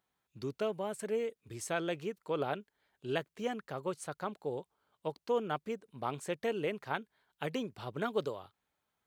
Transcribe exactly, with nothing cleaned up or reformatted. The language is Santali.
ᱫᱩᱛᱟᱵᱟᱥ ᱨᱮ ᱵᱷᱤᱥᱟ ᱞᱟᱹᱜᱤᱫ ᱠᱳᱞᱟᱱ ᱞᱟᱹᱠᱛᱤᱭᱟᱱ ᱠᱟᱜᱚᱡᱽ ᱥᱟᱠᱟᱢ ᱠᱚ ᱚᱠᱛᱚ ᱱᱟᱹᱯᱤᱛ ᱵᱟᱝ ᱥᱮᱴᱮᱨ ᱞᱮᱱ ᱠᱷᱟᱱ ᱟᱹᱰᱤᱧ ᱵᱷᱟᱵᱽᱱᱟ ᱜᱚᱫᱚᱜᱼᱟ ᱾